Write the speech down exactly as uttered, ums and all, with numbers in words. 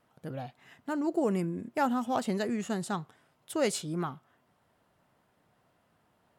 对不对？那如果你要他花钱在预算上，最起码